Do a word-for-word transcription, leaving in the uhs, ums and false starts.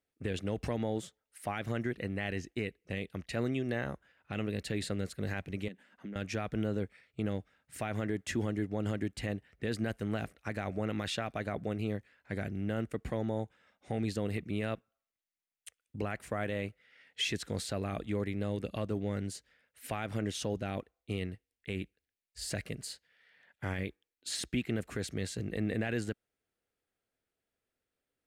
There's no promos, five hundred, and that is it. I'm telling you now, I'm not going to tell you something that's going to happen again. I'm not dropping another, you know, five hundred, two hundred, one hundred, ten. There's nothing left. I got one at my shop. I got one here. I got none for promo. Homies, don't hit me up. Black Friday, shit's going to sell out. You already know the other ones. five hundred sold out in eight seconds. All right. Speaking of Christmas, and, and, and that is the